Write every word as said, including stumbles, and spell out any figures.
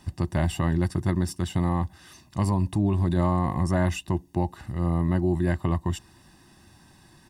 oktatása, illetve természetesen a, azon túl, hogy a, az árstoppok megóvják a lakost